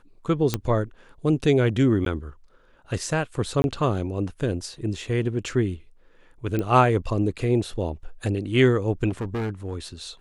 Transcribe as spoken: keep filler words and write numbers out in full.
Quibbles apart, one thing I do remember. I sat for some time on the fence in the shade of a tree, with an eye upon the cane swamp and an ear open for bird voices.